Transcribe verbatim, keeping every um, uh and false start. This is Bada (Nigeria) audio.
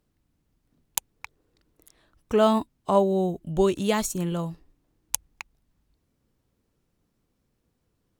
Klong awo bo iya sin lau